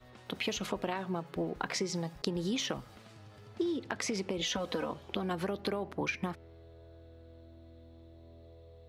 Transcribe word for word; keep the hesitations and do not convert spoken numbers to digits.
το πιο σοφό πράγμα που αξίζει να κυνηγήσω, ή αξίζει περισσότερο το να βρω τρόπους να